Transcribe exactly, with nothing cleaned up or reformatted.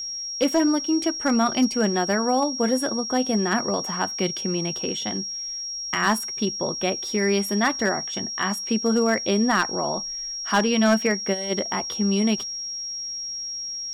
If I'm looking to promote into another role, what does it look like in that role to have good communication? Ask people, get curious in that direction. Ask people who are in that role. How do you know if you're good at communicating?